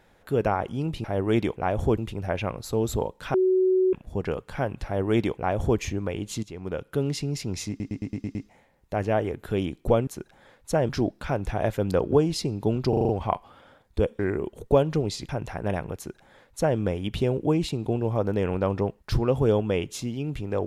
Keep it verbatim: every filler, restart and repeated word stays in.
各大音频台 radio 来获取平台上搜索看或者看台 radio 来获取每一期节目的更新信息。大家也可以关注赞助看台 F M 的微信公众号，对，是观众席看台那两个字。在每一篇微信公众号的内容当中，除了会有每期音频的